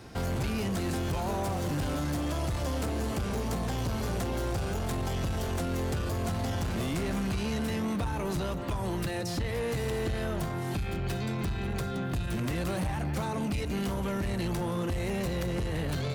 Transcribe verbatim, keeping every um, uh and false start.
Being this partner, yeah, me and them bottles up on that shelf. Never had a problem getting over anyone else.